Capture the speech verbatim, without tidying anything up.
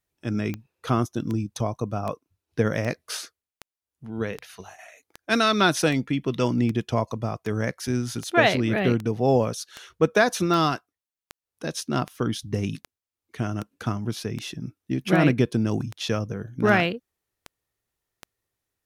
and they constantly talk about their ex, red flag. And I'm not saying people don't need to talk about their exes, especially right, if right. they're divorced, but that's not that's not first date kind of conversation. You're trying right. to get to know each other. Not, right.